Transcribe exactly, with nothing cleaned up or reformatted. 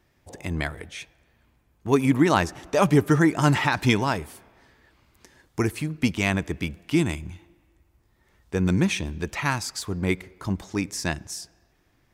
in marriage. Well, you'd realize that would be a very unhappy life. But if you began at the beginning, then the mission, the tasks would make complete sense.